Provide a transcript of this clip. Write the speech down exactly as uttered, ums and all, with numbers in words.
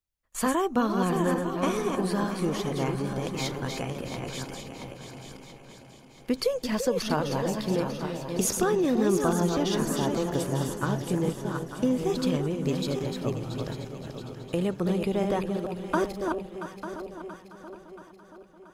Saray bağlarının en uzak köşələrində işığa qəlqələşdi. Bütün kasıb uşaqları kimi İspaniyanın balaca şahzadə qızların ad günü ildə cəmi bircə dəfə olurdu. Elə buna görə də ad